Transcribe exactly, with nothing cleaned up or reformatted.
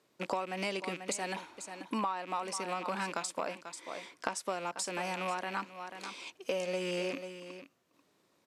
kolmen nelikymppisen maailma oli silloin, kun hän kasvoi, kasvoi lapsena ja nuorena. Eli